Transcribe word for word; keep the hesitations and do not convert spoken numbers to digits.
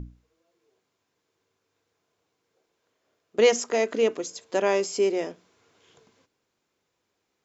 брестская крепость вторая серия